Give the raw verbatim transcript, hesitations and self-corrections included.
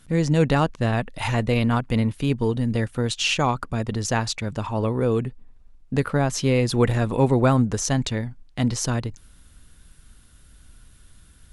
There is no doubt that, had they not been enfeebled in their first shock by the disaster of the Hollow Road, the cuirassiers would have overwhelmed the center and decided